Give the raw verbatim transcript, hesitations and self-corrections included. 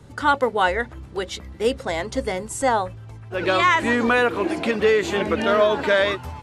copper wire, which they plan to then sell. They got yes. a few medical conditions, but they're okay.